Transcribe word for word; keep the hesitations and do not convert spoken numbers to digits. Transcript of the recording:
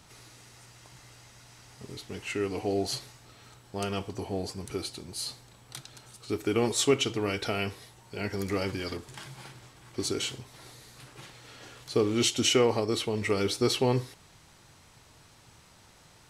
Just make sure the holes line up with the holes in the pistons. Because if they don't switch at the right time, they aren't going to drive the other position. So just to show how this one drives this one,